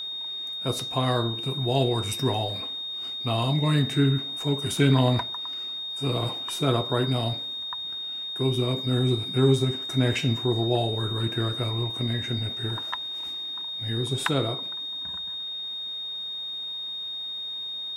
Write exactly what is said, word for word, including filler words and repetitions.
That's the power that the wall wart is drawn. Now I'm going to focus in on the setup right now. Goes up, and there's a, there's a connection for the wall wart right there. I got a little connection up here. And here's the setup.